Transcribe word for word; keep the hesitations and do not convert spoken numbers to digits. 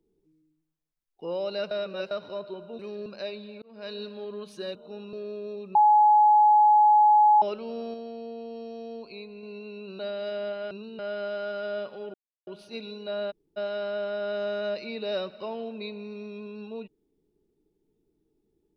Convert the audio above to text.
قال فما خطبكم أيها المرسلون قالوا إنا أرسلنا إلى قوم مجرمين